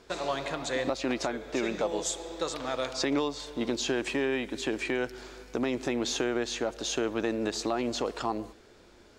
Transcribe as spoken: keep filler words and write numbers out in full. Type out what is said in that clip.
Centre line comes in. That's the only time during doubles. Doesn't matter. Singles, you can serve here, you can serve here. The main thing with service, you have to serve within this line so it can't